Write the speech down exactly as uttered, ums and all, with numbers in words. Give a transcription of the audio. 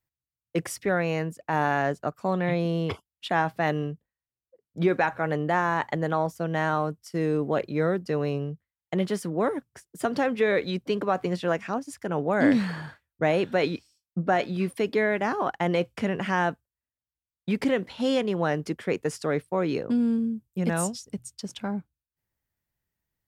experience as a culinary chef and your background in that, and then also now to what you're doing, and it just works. Sometimes you're you think about things, you're like, how is this gonna work? Right? But but you figure it out, and it couldn't have you couldn't pay anyone to create this story for you. Mm, you know? It's, it's just her.